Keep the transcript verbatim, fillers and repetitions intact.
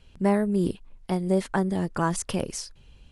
Marry me and live under a glass case.